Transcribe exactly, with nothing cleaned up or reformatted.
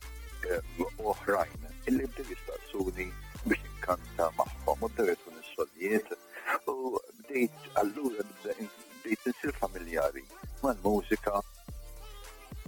oħrajn illi bdew jistaqsuni biex inkanta magħhom u bdew jagħtuni s-soljiet u bdejt allura bdejt insir familjari mal-mużika